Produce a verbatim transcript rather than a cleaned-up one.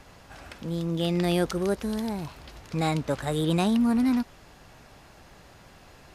人間の欲望とはなんと限りないものなの。